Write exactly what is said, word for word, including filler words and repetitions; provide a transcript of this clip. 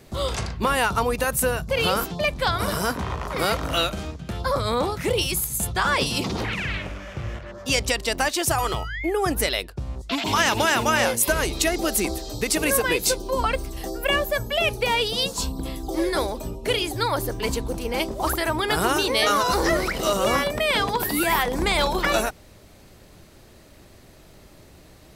Maia, am uitat să... Chris, ha? plecăm! Ha? Ha? Oh, Chris, stai! E cercetașă sau nu? Nu înțeleg! Maia, Maia, Maia, stai! Ce ai pățit? De ce vrei nu să pleci? Nu mai suport! Vreau să plec de aici! Nu, Chris nu o să plece cu tine. O să rămână a? cu mine. a? E al meu! E al meu!